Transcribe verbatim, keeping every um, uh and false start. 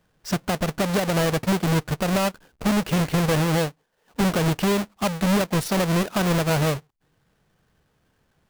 सत्ता पर कब्जा बनाए रखने के लिए खतरनाक खूनी खेल खेल रहे हैं। उनका ये खेल अब दुनिया को समझ में आने लगा है।